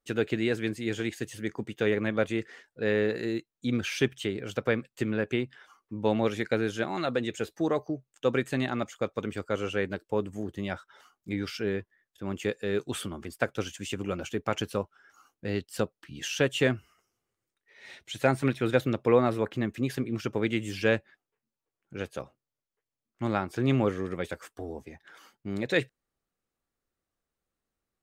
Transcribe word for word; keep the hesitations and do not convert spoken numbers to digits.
do kiedy jest, więc jeżeli chcecie sobie kupić, to jak najbardziej im szybciej, że tak powiem, tym lepiej, bo może się okazać, że ona będzie przez pół roku w dobrej cenie, a na przykład potem się okaże, że jednak po dwóch dniach już w tym momencie usuną, więc tak to rzeczywiście wygląda. Tutaj patrzę, co, co piszecie. Przeczytałem sam leciał zwiastun Napoleona z Joaquinem Phoenixem i muszę powiedzieć, że że co? No Lancel nie możesz używać tak w połowie. Cześć.